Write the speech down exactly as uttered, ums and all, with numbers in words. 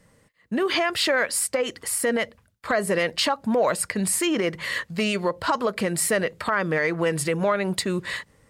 New Hampshire State Senate President Chuck Morse conceded the Republican Senate primary Wednesday morning to